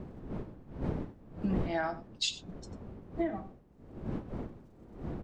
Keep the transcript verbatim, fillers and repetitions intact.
Ja, stimmt. Ja.